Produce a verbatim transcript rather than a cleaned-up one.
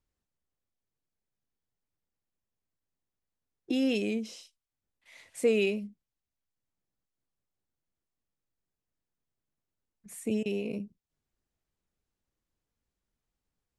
Ish. Sí, sí.